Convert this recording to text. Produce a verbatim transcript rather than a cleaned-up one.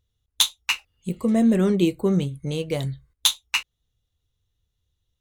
ikumi emirundi ikumi niigana.